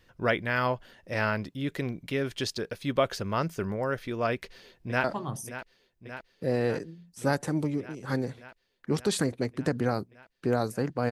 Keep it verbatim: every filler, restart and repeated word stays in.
right now, and you can give just a, a few bucks a month or more if you like. Net, net, net, Ee, zaten bu y- hani yurt dışına gitmek bir de biraz biraz değil bayağı